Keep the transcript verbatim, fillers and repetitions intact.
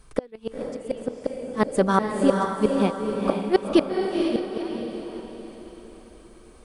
कर रहे हैं, जिसे सुनकर विधानसभा में है। कांग्रेस के